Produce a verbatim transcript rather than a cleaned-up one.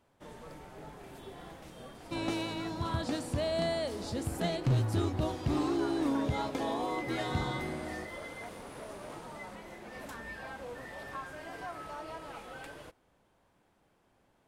Moi je sais, je sais que tout concourt à mon bien.